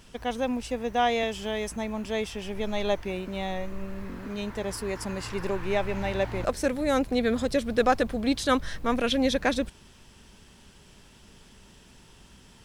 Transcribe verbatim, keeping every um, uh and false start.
Każdemu się wydaje, że jest najmądrzejszy, że wie najlepiej, nie, nie interesuje, co myśli drugi, ja wiem najlepiej. Obserwując, nie wiem, chociażby debatę publiczną, mam wrażenie, że każdy